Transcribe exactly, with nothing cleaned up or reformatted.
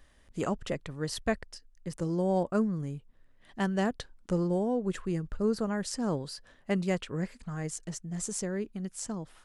The object of respect is the law only, and that the law which we impose on ourselves and yet recognize as necessary in itself.